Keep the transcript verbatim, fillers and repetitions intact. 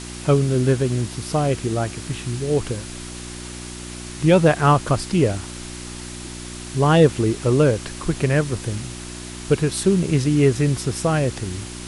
only living in society like a fish in water. The other Alcostia, lively, alert, quick in everything, but as soon as he is in society,